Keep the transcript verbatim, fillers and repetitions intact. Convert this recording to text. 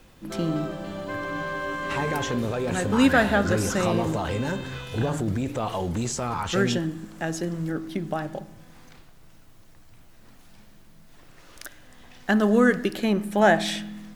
team. And I believe I have the same version as in your Pew Bible. And the Word became flesh